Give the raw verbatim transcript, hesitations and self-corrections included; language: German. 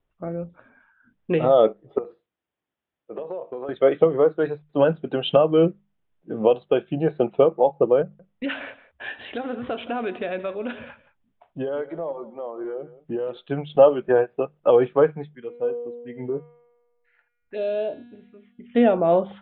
Frage. Nee. Ah, ist das. Doch, doch, doch, ich weiß, ich glaube, ich weiß, welches du meinst mit dem Schnabel. War das bei Phineas und Ferb auch dabei? Ja, ich glaube, das ist das Schnabeltier einfach, oder? Ja, genau, genau, ja. Ja, stimmt, Schnabeltier heißt das. Aber ich weiß nicht, wie das heißt, das Fliegende. Äh, das ist die Fledermaus.